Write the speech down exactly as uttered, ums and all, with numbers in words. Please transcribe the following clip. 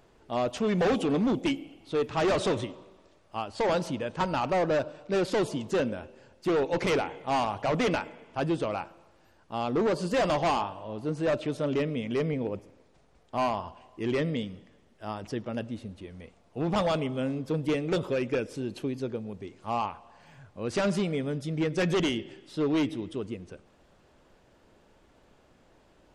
啊，出于某种的目的，所以他要受洗，啊，受完洗了，他拿到了那个受洗证呢，就 OK 了啊，搞定了，他就走了。啊，如果是这样的话，我真是要求神怜悯，怜悯我，啊，也怜悯啊这帮的弟兄姐妹。我不盼望你们中间任何一个是出于这个目的啊，我相信你们今天在这里是为主做见证。